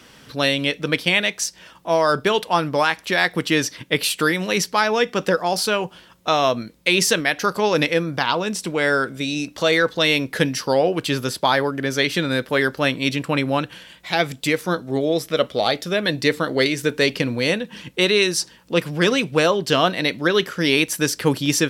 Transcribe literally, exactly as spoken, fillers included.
playing it. The mechanics are built on blackjack, which is extremely spy-like, but they're also um, asymmetrical and imbalanced, where the player playing Control, which is the spy organization, and the player playing Agent twenty-one have different rules that apply to them and different ways that they can win. It is like really well done, and it really creates this cohesive